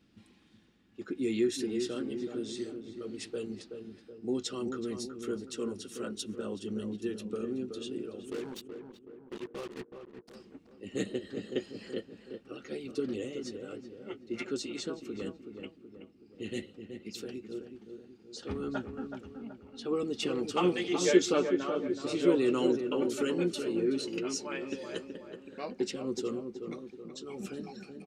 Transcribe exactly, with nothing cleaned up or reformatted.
you're used to this, aren't you? Because you, you probably spend more time coming through the tunnel to France and Belgium than you do to Birmingham to see your old friends. Like how you've done your hair tonight. Did you cut it yourself again? It's very good. So, um, so we're on the Channel twelve. It's just like, this is really an old old friend for you, isn't it? The Channel Tunnel. It's an old friend.